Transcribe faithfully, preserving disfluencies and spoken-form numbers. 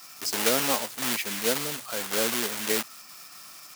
As a learner of English and German, I value engagement.